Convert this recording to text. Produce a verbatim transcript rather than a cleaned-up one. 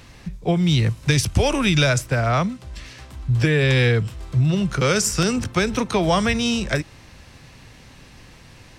o mie. Deci sporurile astea de muncă sunt pentru că oamenii...